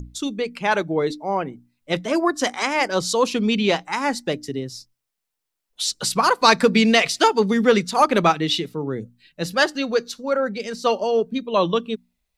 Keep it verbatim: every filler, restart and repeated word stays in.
two big categories on it. If they were to add a social media aspect to this, Spotify could be next up if we're really talking about this shit for real. Especially with Twitter getting so old, people are looking